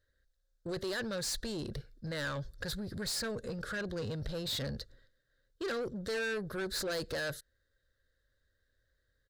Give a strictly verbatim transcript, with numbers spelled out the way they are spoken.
with the utmost speed now, because we, we're so incredibly impatient. You know, there are groups like uh,